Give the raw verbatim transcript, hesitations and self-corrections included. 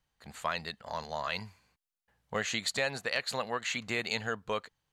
You can find it online, where she extends the excellent work she did in her book,